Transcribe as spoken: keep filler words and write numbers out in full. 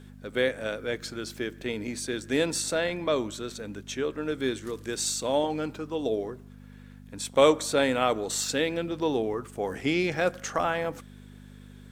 of Exodus fifteen. He says, "Then sang Moses and the children of Israel this song unto the Lord, and spoke, saying, I will sing unto the Lord, for he hath triumphed